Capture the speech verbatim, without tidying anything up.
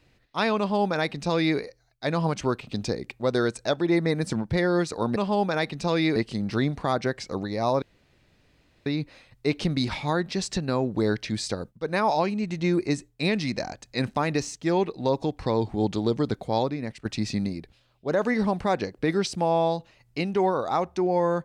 I own a home, and I can tell you, I know how much work it can take, whether it's everyday maintenance and repairs or a home, and I can tell you making dream projects a reality. It can be hard just to know where to start. But now all you need to do is Angie that and find a skilled local pro who will deliver the quality and expertise you need. Whatever your home project, big or small, indoor or outdoor,